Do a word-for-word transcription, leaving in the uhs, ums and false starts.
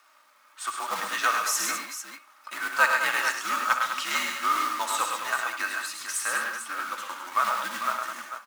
Ce programme est déjà lancé et le tag R S deux appliqué le lanceur binaire Pegasus X L de notre Kuman en deux mille vingt et un.